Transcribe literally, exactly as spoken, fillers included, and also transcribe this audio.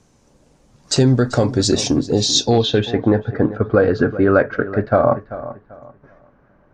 Timbre composition is also significant for players of the electric guitar.